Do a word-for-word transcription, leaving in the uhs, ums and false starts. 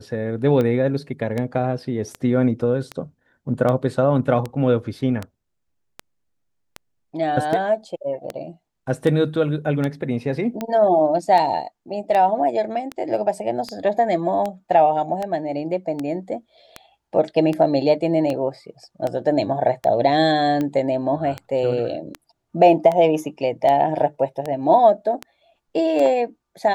ser de bodega de los que cargan cajas y estiban y todo esto. Un trabajo pesado, un trabajo como de oficina. ¿Has, te- Ah, chévere. has tenido tú al- alguna experiencia así? No, o sea, mi trabajo mayormente, lo que pasa es que nosotros tenemos, trabajamos de manera independiente porque mi familia tiene negocios. Nosotros tenemos restaurante, tenemos Ah, chévere. este ventas de bicicletas, repuestos de moto y, eh, o sea,